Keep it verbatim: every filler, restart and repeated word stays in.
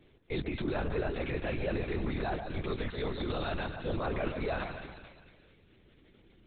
El titular de la Secretaría de Seguridad y Protección Ciudadana, Omar García.